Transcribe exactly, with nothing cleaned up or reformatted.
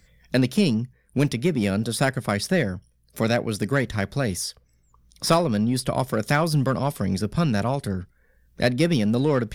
And the king went to Gibeon to sacrifice there, for that was the great high place. Solomon used to offer a thousand burnt offerings upon that altar. At Gibeon the Lord appeared